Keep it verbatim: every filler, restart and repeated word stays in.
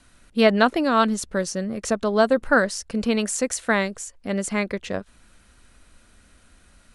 He had nothing on his person except a leather purse containing six francs and his handkerchief.